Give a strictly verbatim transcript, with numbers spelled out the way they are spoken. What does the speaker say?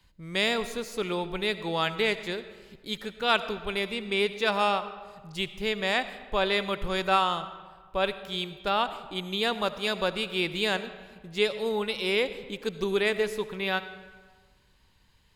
में उस सलोबने गुआंढै च इक घर तुप्पने दी मेदा च हा जित्थै में पले-मठोए दा आं, पर कीमतां इन्नियां मतियां बधी गेदियां न जे हून एह् इक दूरै दे सुखने आंगर न।